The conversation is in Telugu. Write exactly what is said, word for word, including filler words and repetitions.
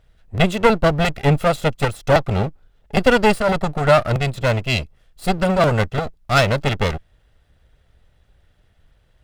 డిజిటల్ పబ్లిక్ ఇన్ఫ్రాస్ట్రక్చర్ స్టాక్ను ఇతర దేశాలకు కూడా అందించడానికి సిద్ధంగా ఉన్నట్లు ఆయన తెలిపారు.